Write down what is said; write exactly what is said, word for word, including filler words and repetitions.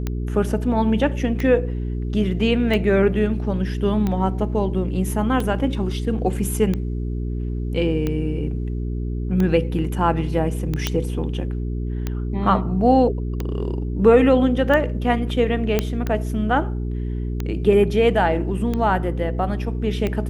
fırsatım olmayacak. Çünkü girdiğim ve gördüğüm, konuştuğum, muhatap olduğum insanlar zaten çalıştığım ofisin eee, müvekkili, tabiri caizse müşterisi olacak. Ha, Hmm. bu böyle olunca da kendi çevremi geliştirmek açısından e, geleceğe dair uzun vadede bana çok bir şey katacak